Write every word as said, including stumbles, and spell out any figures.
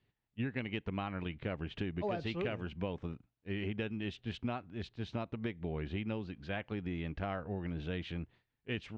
you're going to get the minor league coverage too, because oh, he covers both of. He doesn't. It's just not. It's just not the big boys. He knows exactly the entire organization. It's